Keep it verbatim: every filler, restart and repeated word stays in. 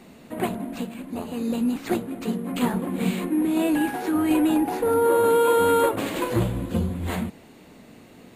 Pretty Leleni Sweetie Joe, Melly swimming too.